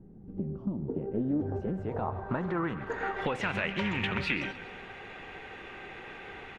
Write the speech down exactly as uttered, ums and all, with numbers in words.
点 com 点 a u 简写稿 Mandarin 或下载应用程序。